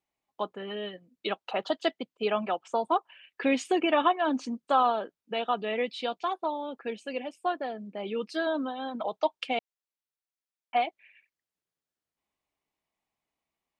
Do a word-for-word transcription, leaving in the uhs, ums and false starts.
거든. 이렇게 챗지피티 이런 게 없어서 글쓰기를 하면 진짜 내가 뇌를 쥐어짜서 글쓰기를 했어야 되는데 요즘은 어떻게 해?